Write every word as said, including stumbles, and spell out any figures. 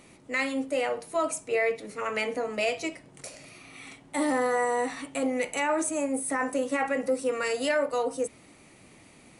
Nine-tailed fox paired with elemental magic. Uh, and ever since something happened to him a year ago, he's